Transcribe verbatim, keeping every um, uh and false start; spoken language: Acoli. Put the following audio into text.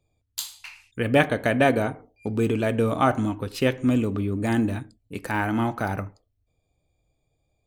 Rebecca Kadaga obedo lado ot moko cik me lobo Uganda i kare ma okato.